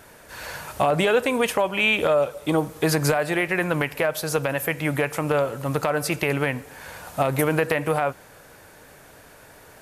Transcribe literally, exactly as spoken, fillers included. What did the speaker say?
Uh, the other thing which probably uh, you know is exaggerated in the mid caps is the benefit you get from the from the currency tailwind, uh, given they tend to have